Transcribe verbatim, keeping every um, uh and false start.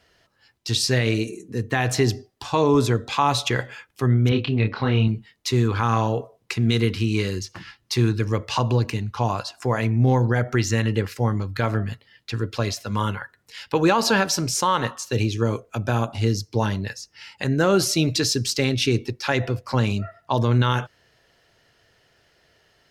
to say that that's his pose or posture for making a claim to how committed he is to the Republican cause for a more representative form of government to replace the monarch. But we also have some sonnets that he's wrote about his blindness, and those seem to substantiate the type of claim, although not